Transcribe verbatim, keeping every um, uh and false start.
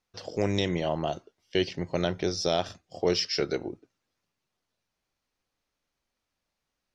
خون نمی آمد. فکر می کنم که زخم خشک شده بود.